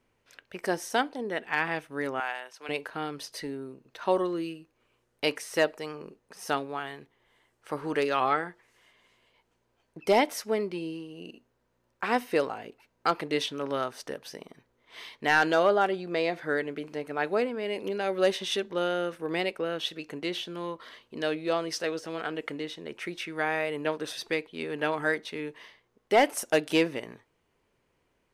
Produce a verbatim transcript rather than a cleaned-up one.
Because something that I have realized when it comes to totally accepting someone for who they are, that's when the, I feel like, unconditional love steps in. Now, I know a lot of you may have heard and be thinking like, wait a minute, you know, relationship love, romantic love should be conditional. You know, you only stay with someone under condition. They treat you right and don't disrespect you and don't hurt you. That's a given.